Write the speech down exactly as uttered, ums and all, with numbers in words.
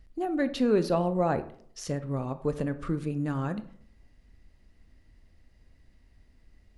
"Number two is all right," said Rob with an approving nod.